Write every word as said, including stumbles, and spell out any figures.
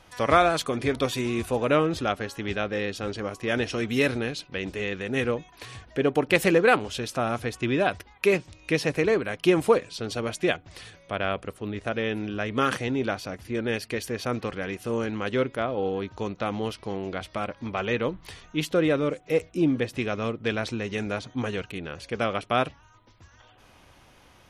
Torradas, conciertos y fogueróns. La festividad de San Sebastián es hoy viernes, veinte de enero. Pero ¿por qué celebramos esta festividad? ¿Qué, qué se celebra? ¿Quién fue San Sebastián? Para profundizar en la imagen y las acciones que este santo realizó en Mallorca, hoy contamos con Gaspar Valero, historiador e investigador de las leyendas mallorquinas. ¿Qué tal, Gaspar?